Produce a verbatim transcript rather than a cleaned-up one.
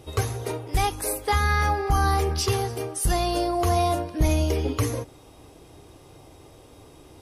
Next time, won't you sing with me?